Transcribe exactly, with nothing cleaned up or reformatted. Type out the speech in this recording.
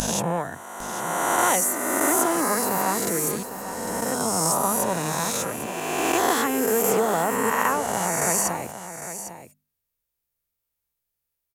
More. Yes. Factory. Responsible manufacturing. Get the high goods you love without the price tag.